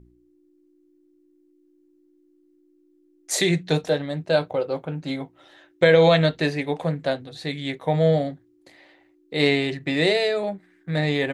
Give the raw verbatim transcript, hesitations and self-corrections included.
Sí, totalmente de acuerdo contigo. Pero bueno, te sigo contando. Seguí como eh, el video, me dieron